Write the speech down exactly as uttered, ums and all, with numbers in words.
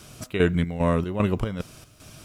scared anymore. They want to go play in the